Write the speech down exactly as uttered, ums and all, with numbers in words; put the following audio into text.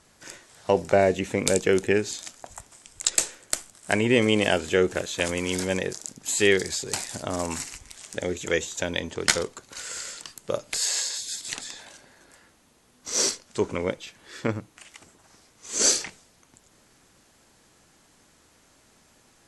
how bad you think their joke is. And he didn't mean it as a joke, actually. I mean, he meant it seriously. Um, then Ricky Gervais turned it into a joke. But talking of which,